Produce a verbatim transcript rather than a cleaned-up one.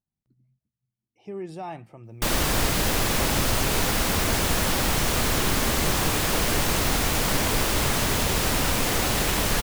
He resigned from the music.